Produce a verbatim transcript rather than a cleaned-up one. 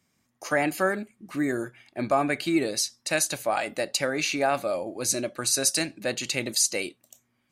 Cranford, Greer, and Bambakides testified that Terri Schiavo was in a persistent vegetative state.